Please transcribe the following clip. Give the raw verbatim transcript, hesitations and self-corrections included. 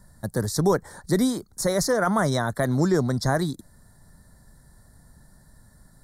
tersebut. Jadi saya rasa ramai yang akan mula mencari